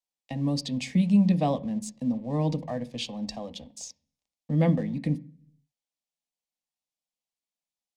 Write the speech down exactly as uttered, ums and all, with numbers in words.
and most intriguing developments in the world of artificial intelligence. Remember, you can